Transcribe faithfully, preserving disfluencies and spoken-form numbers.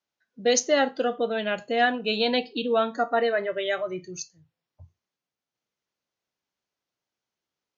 Beste artropodoen artean, gehienek hiru hanka pare baino gehiago dituzte.